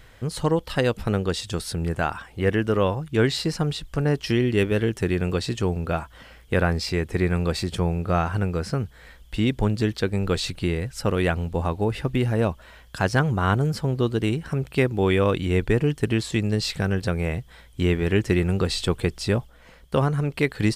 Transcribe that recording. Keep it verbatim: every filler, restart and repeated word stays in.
서로 타협하는 것이 좋습니다. 예를 들어 열 시 삼십 분에 주일 예배를 드리는 것이 좋은가, 열한 시에 드리는 것이 좋은가 하는 것은 비본질적인 것이기에 서로 양보하고 협의하여 가장 많은 성도들이 함께 모여 예배를 드릴 수 있는 시간을 정해 예배를 드리는 것이 좋겠지요. 또한 함께 그리스도